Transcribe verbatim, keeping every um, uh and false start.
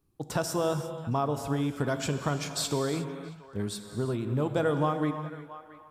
Tesla Model three production crunch story. There's really no better long read